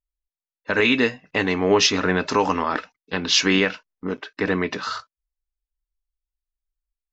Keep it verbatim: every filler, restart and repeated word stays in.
Rede en emoasje rinne trochinoar en de sfear wurdt grimmitich.